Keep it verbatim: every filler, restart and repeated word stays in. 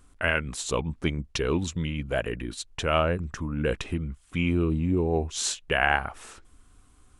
And something tells me that it is time to let him feel your staff.